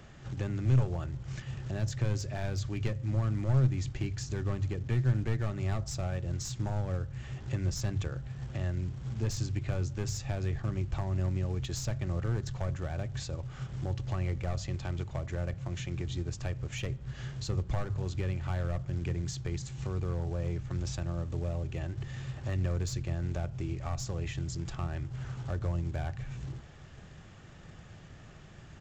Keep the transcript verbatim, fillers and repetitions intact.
than the middle one. And that's because as we get more and more of these peaks, they're going to get bigger and bigger on the outside and smaller in the center. And this is because this has a Hermite polynomial, which is second order. It's quadratic, so multiplying a Gaussian times a quadratic function gives you this type of shape. So the particle is getting higher up and getting spaced further away from the center of the well again. And notice again that the oscillations in time are going back